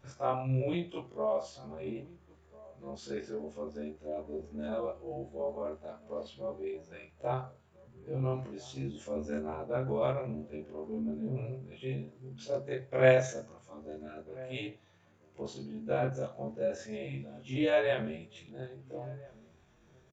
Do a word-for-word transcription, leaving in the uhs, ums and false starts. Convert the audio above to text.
está muito próxima aí. Não sei se eu vou fazer entradas nela ou vou aguardar a próxima vez aí, tá? Eu não preciso fazer nada agora, não tem problema nenhum. A gente não precisa ter pressa para fazer nada aqui. Possibilidades acontecem aí diariamente, né? Então,